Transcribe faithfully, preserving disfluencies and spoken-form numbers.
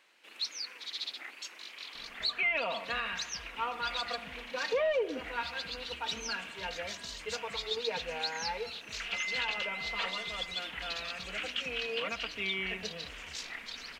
Nah, kalau mangga perbukitan, kita serahkan dulu ke Pak Dimas ya guys. Kita potong dulu ya guys. Ini ada sawan kalau dimakan. Bon appetit. Bon appetit.